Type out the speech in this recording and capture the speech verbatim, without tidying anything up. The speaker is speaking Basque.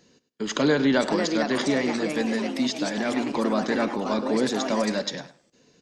Euskal Herrirako estrategia independentista eraginkor baterako gakoez eztabaidatzea.